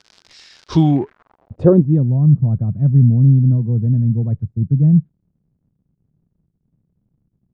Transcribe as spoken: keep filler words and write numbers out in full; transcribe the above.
who turns the alarm clock off every morning, even though it goes in, and then go back to sleep again.